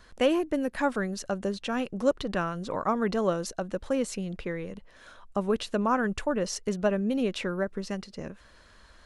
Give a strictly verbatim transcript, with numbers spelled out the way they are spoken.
They had been the coverings of those giant glyptodons or armadillos of the Pliocene period, of which the modern tortoise is but a miniature representative.